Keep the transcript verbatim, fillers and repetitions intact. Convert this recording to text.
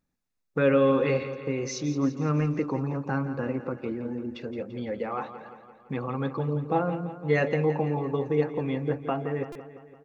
Pero este, sí, últimamente he comido tanta arepa que yo he dicho, Dios mío, ya basta. Mejor me como un pan, ya tengo como dos días comiendo pan de arepa.